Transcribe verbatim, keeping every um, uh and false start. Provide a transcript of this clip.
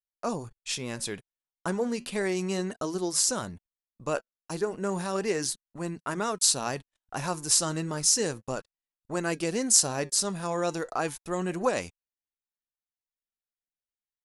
"Oh," she answered, "I'm only carrying in a little sun, but I don't know how it is. When I'm outside, I have the sun in my sieve, but when I get inside, somehow or other I've thrown it away."